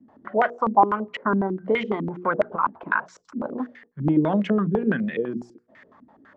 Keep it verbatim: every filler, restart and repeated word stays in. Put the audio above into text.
what's the long-term vision for the podcast, Will? The long-term vision is